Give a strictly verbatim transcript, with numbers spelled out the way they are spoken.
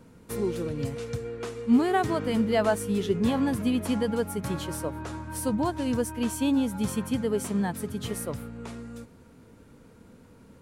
Обслуживание. Мы работаем для вас ежедневно с девяти до двадцати часов, в субботу и воскресенье с десяти до восемнадцати часов.